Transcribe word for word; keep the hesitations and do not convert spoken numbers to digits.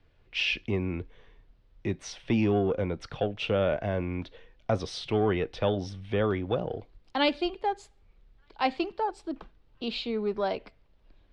in its feel and its culture, and as a story it tells very well. And I think that's I think that's the issue with like